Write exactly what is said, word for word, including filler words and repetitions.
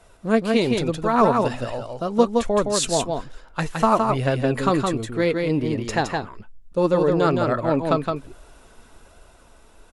When I came, came to the brow, brow of the hill that looked, looked toward the swamp, swamp I, thought I thought we had been come, come to a great Indian town, though there, though there were none but our own company.